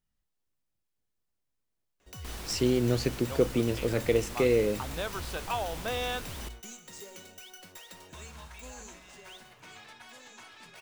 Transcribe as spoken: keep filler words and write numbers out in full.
Sí, no sé tú qué opinas. O sea, ¿crees que